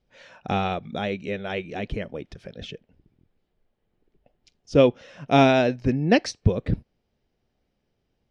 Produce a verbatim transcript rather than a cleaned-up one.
Um, I and I, I can't wait to finish it. So uh, the next book